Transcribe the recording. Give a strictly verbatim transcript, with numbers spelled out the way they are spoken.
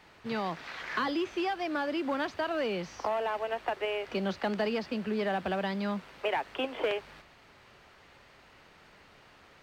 Alicia de Madrid, buenas tardes. Hola, buenas tardes. ¿Qué nos cantarías que incluyera la palabra año? Mira, quince.